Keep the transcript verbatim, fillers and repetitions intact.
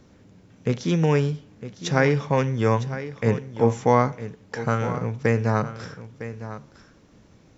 Nicky Moey, Chai Hon Yoong and Orfeur Cavenagh.